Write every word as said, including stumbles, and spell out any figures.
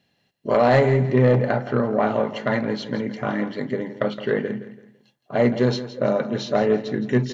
What I did after a while of trying this many times and getting frustrated, I just uh, decided to get